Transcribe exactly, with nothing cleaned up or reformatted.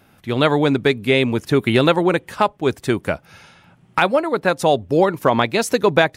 You'll never win the big game with Tuukka. You'll never win a cup with Tuukka. I wonder what that's all born from. I guess they go back